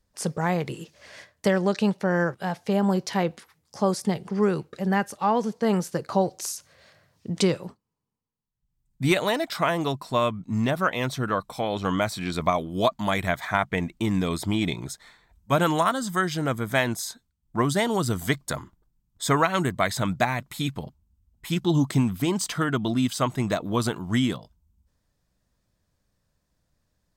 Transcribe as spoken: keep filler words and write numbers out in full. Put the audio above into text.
sobriety. They're looking for a family-type, close-knit group, and that's all the things that cults do. The Atlanta Triangle Club never answered our calls or messages about what might have happened in those meetings. But in Lana's version of events, Roseanne was a victim, surrounded by some bad people, people who convinced her to believe something that wasn't real.